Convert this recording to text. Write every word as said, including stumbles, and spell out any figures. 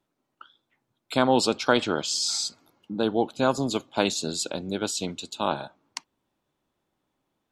Camels are traitorous; they walk thousands of paces and never seem to tire.